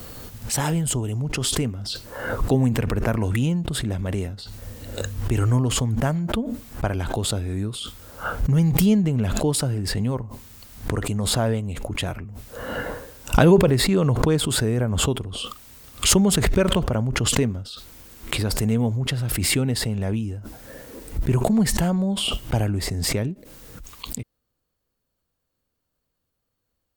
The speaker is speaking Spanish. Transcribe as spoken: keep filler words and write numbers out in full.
Saben sobre muchos temas, cómo interpretar los vientos y las mareas, pero no lo son tanto para las cosas de Dios. No entienden las cosas del Señor porque no saben escucharlo. Algo parecido nos puede suceder a nosotros. Somos expertos para muchos temas. Quizás tenemos muchas aficiones en la vida. Pero ¿cómo estamos para lo esencial?